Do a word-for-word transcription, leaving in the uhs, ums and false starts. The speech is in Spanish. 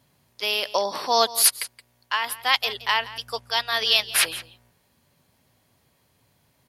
de Ojotsk hasta el Ártico canadiense.